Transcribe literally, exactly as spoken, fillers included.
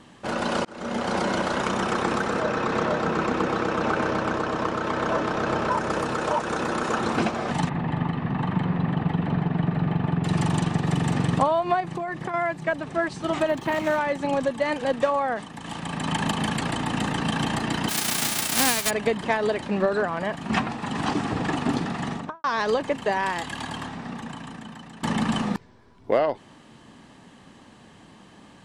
Oh, my poor car, it's got the first little bit of tenderizing with a dent in the door. Ah, I got a good catalytic converter on it. Ah, look at that. Wow.